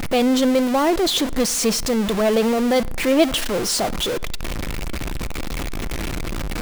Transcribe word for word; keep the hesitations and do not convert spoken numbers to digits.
Benjamin, why does she persist in dwelling on that dreadful subject?